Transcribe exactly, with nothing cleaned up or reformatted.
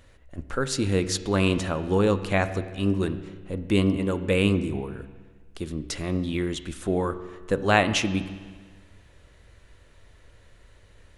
and Percy had explained how loyal Catholic England had been in obeying the order, given ten years before, that Latin should be